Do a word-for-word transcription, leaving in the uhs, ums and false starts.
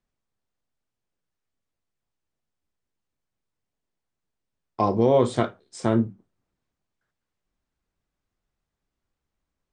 Abo sen, sen